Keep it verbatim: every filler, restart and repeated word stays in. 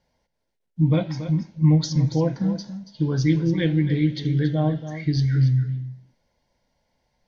But, most important, he was able every day to live out his dream.